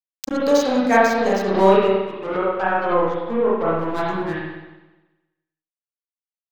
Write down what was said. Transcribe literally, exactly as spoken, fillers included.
Frutos son cápsulas ovoides de color pardo oscuro cuando maduran.